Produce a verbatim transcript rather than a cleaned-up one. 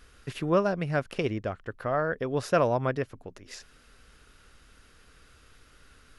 If you will let me have Katie, Doctor Carr, it will settle all my difficulties.